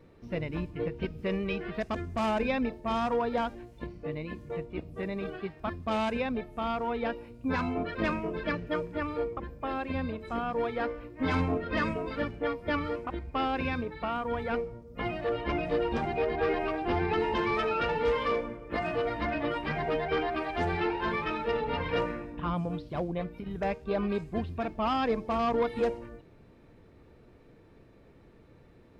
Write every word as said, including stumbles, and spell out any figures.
Se ne niittis, sitten niitti se pappaari ja mippaaruojat. Se ne niittis, sitten ne niittis pappaari ja mippaaruojat. Njam, njam, njam, njam, njam, pappaari ja mippaaruojat. Njam, njam, njam, njam, njam, pappaari ja mippaaruojat. Om sjaunem tillverkar med buss per par en par åt ett